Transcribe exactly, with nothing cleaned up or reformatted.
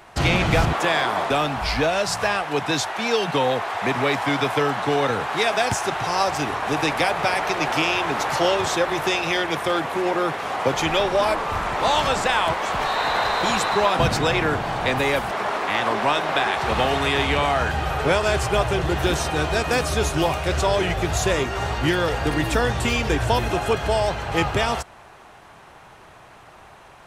Game got down. Done just that with this field goal midway through the third quarter. Yeah, that's the positive, that they got back in the game. It's close, everything here in the third quarter. But you know what? Ball is out. He's brought much later, and they have and a run back of only a yard. Well, that's nothing but just uh, that, that's just luck. That's all you can say. You're the return team. They fumble the football. It bounced.